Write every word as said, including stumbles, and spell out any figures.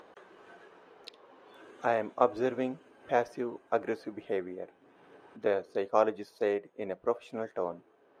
I am observing passive aggressive behavior, the psychologist said in a professional tone.